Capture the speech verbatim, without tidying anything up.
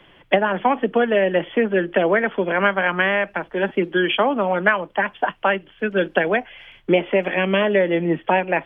Mais dans le fond, c'est pas le, le six de l'Outaouais. Il faut vraiment, vraiment, parce que là, c'est deux choses. Normalement, on tape sa tête du six de l'Outaouais, mais c'est vraiment le, le ministère de la